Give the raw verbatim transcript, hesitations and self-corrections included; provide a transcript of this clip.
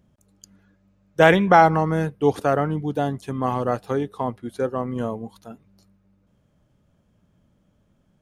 در این برنامه دخترانی بودند که مهارت‌های کامپیوتر را می‌آموختند.